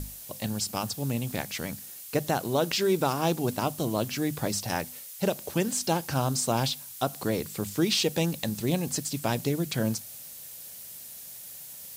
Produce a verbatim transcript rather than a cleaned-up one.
and responsible manufacturing. Get that luxury vibe without the luxury price tag. Hit up quince.com slash upgrade for free shipping and three sixty-five day returns.